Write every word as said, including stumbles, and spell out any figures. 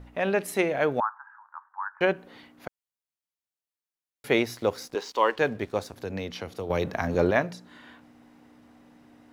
And let's say I want to shoot a portrait. If my face looks distorted because of the nature of the wide-angle lens,